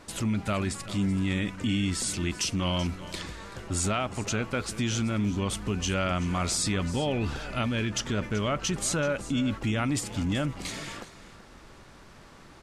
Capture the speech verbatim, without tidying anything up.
instrumentalistkinje i slično. Za početak stiže nam gospođa Marcia Ball, američka pevačica i pijanistkinja.